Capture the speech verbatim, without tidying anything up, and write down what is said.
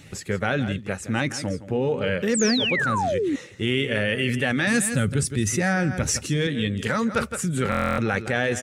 Parce que Val, des placements qui ne sont pas, euh, eh ben. sont pas transigés. Et euh, évidemment, c'est un peu spécial parce qu'il y a une grande partie du rang de la caisse